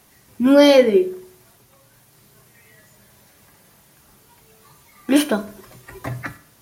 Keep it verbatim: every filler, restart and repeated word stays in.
nueve. Listo.